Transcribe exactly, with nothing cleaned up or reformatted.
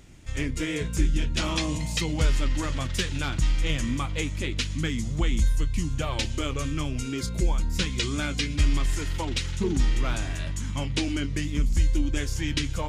and dead to your dome. So as I grab my Tech nine and my A K, made way for Q-Dog, better known as Quante, lounging in my six four, who ride? I'm booming B M C through that city called